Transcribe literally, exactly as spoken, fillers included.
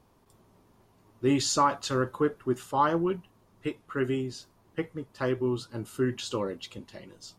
These sites are equipped with firewood, pit privies, picnic tables and food storage containers.